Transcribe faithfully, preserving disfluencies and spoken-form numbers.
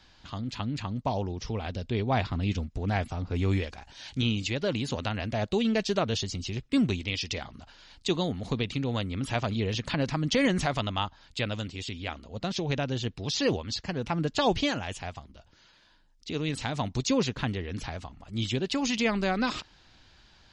常常常暴露出来的对外行的一种不耐烦和优越感。你觉得理所当然大家都应该知道的事情，其实并不一定是这样的。就跟我们会被听众问，你们采访艺人是看着他们真人采访的吗？这样的问题是一样的。我当时回答的是不是，我们是看着他们的照片来采访的。这个东西采访不就是看着人采访吗？你觉得就是这样的呀？那